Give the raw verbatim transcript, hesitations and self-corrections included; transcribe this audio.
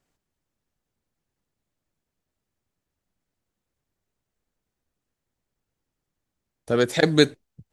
طب بتحب